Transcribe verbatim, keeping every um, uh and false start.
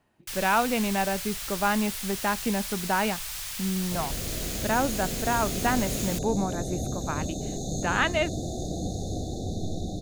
Pripravljeni na raziskovanje sveta, ki nas obdaja? No, pravzaprav danes ne bomo raziskovali. Danes